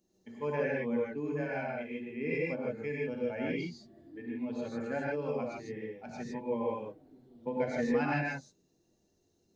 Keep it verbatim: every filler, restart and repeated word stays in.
Mejora de cobertura L T E, cuatro G en todo el país. Venimos desarrollando hace, hace poco, pocas semanas